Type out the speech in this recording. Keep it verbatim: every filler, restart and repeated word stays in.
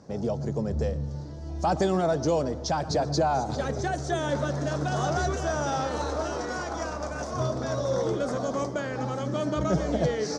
mediocri come te. Fatene una ragione, cia cia cia. Cia cia cia, hai fatto una bella figura. Quello si fa bene, ma non conta proprio niente.